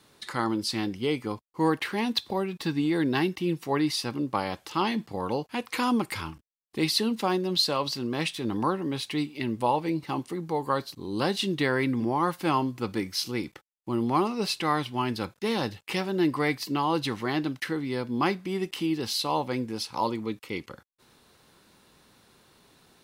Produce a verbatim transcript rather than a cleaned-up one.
Carmen Sandiego, who are transported to the year nineteen forty-seven by a time portal at Comic-Con. They soon find themselves enmeshed in a murder mystery involving Humphrey Bogart's legendary noir film, The Big Sleep. When one of the stars winds up dead, Kevin and Greg's knowledge of random trivia might be the key to solving this Hollywood caper.